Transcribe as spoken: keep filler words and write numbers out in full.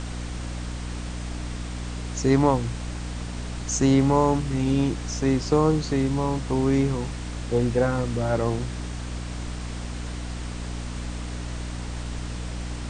Simón, Simón, mi, sí soy Simón, tu hijo, el gran varón.